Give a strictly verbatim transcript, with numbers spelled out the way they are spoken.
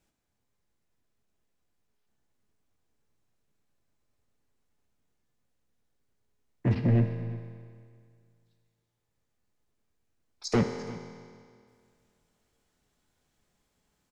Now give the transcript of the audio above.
Ujú. Sí.